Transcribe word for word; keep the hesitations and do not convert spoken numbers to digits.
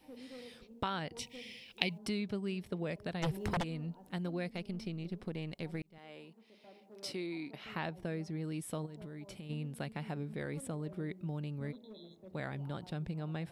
But I do believe the work that I have put in and the work I continue to put in every day to have those really solid routines. Like I have a very solid morning routine where I'm not jumping on my